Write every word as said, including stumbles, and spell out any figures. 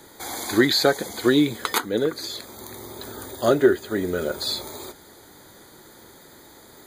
Three second, three minutes, under three minutes.